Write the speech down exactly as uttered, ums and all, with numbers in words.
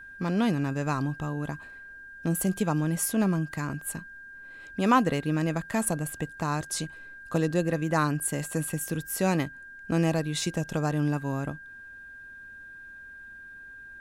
Ma noi non avevamo paura, non sentivamo nessuna mancanza. Mia madre rimaneva a casa ad aspettarci, con le due gravidanze e senza istruzione non era riuscita a trovare un lavoro.